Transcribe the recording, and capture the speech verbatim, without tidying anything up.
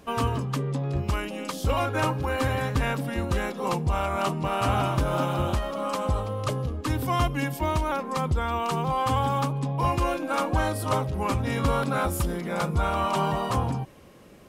When you show them where everywhere go marama. Before, before my brother, oh, woman, now where's what one little na singer now.